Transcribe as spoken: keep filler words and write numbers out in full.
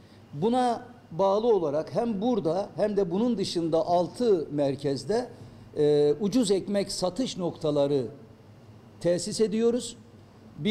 Buna bağlı olarak hem burada hem de bunun dışında altı merkezde e, ucuz ekmek satış noktaları tesis ediyoruz.